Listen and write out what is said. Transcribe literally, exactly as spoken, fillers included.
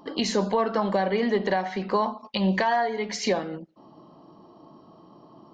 y soporta un carril de tráfico en cada dirección.